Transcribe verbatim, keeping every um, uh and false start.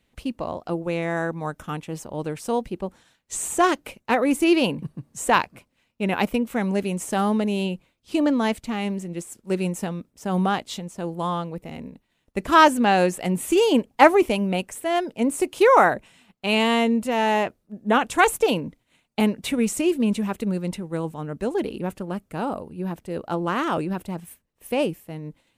people, aware, more conscious, older soul people, suck at receiving, suck. You know, I think from living so many human lifetimes and just living so, so much and so long within the cosmos and seeing everything makes them insecure and uh, not trusting. And to receive means you have to move into real vulnerability. You have to let go. You have to allow. You have to have faith and